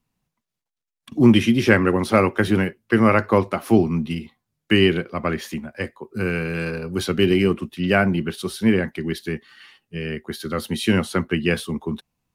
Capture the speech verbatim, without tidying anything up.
undici dicembre, quando sarà l'occasione per una raccolta fondi per la Palestina. Ecco, eh, voi sapete che io tutti gli anni, per sostenere anche queste, eh, queste trasmissioni, ho sempre chiesto un contributo